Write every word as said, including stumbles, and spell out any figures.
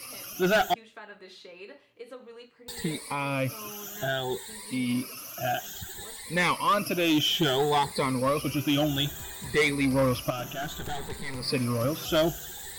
I'm a huge fan of this shade. It's a really pretty T I L E S. Now, on today's show, Locked On Royals, which is the only daily Royals podcast about the Kansas City Royals. So,